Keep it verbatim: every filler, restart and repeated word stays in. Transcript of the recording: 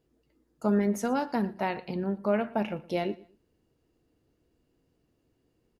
Comenzó a cantar en un coro parroquial.